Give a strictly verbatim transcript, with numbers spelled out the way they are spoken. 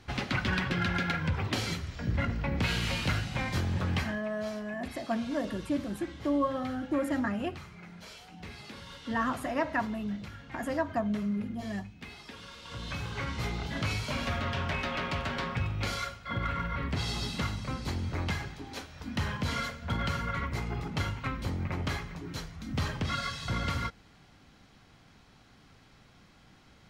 Sẽ có những người kiểu chuyên tổ chức tour tour xe máy ấy, là họ sẽ ghép cặp mình, họ sẽ ghép cặp mình như là